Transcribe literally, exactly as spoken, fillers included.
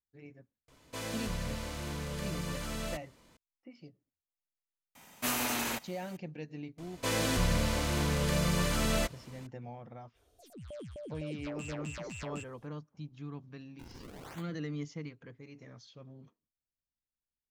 Vedo. Sì, sì. C'è anche Bradley Cooper, Presidente Morra. Poi vabbè, non ti spoilerò, però ti giuro bellissimo. Una delle mie serie preferite in assoluto.